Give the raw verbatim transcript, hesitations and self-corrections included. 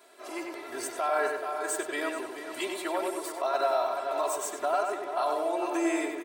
que está recebendo vinte ônibus para a nossa cidade, aonde